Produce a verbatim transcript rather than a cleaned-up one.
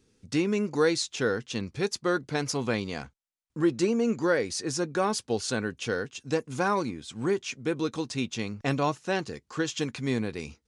Redeeming Grace Church in Pittsburgh, Pennsylvania. Redeeming Grace is a gospel-centered church that values rich biblical teaching and authentic Christian community.